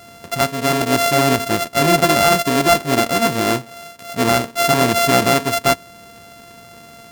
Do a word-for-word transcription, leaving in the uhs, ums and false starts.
talking about these services. Anybody else, if you'd like me to interview, you want someone to share their perspective.